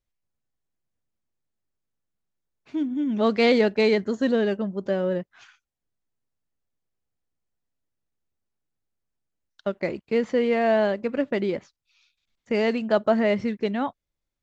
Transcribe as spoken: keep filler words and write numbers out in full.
Ok, ok, entonces lo de la computadora. Ok, ¿qué sería, qué preferías? ¿Ser incapaz de decir que no